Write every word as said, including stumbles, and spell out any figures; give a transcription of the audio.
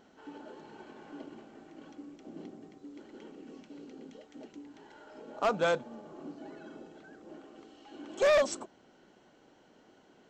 I'm dead. Kill squad.